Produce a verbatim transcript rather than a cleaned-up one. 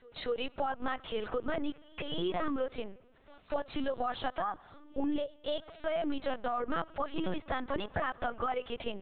छोरी पद्मा खेलकुदमा निकै राम्रो छिन्। पछिल्लो वर्ष त उनले एक सय मिटर दौडमा पहिलो स्थान पनि प्राप्त गरेकी थिइन्।